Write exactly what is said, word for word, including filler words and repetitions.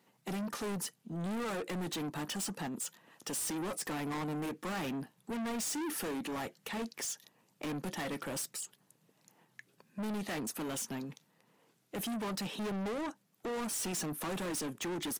It includes neuroimaging participants to see what's going on in their brain when they see food like cakes and potato crisps. Many thanks for listening. If you want to hear more or see some photos of George's